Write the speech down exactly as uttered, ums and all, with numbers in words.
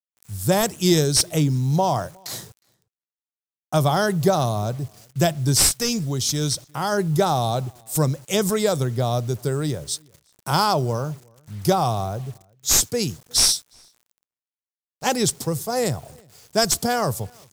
That is a mark of our God that distinguishes our God from every other God that there is. Our God speaks. That is profound. That's powerful.